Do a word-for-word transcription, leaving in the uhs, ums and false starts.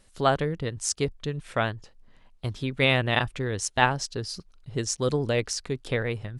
fluttered and skipped in front, and he ran after as fast as his little legs could carry him.